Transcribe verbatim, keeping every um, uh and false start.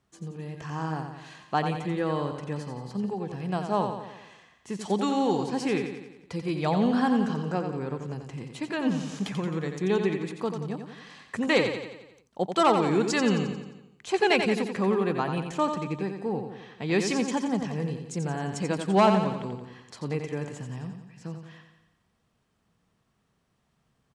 노래 다 많이 들려드려서 선곡을 다 해놔서 저도 사실 되게 영한 감각으로 여러분한테 최근 겨울 노래 들려드리고 싶거든요. 근데 없더라고요. 요즘 최근에 계속 겨울 노래 많이 틀어드리기도 했고 열심히 찾으면 당연히 있지만 제가 좋아하는 것도 전해드려야 되잖아요. 그래서